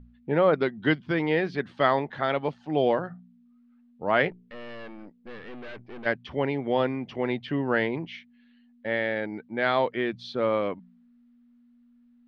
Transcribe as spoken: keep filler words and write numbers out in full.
You know, the good thing is it found kind of a floor, right? And in that in that twenty-one, twenty-two range, and now it's uh,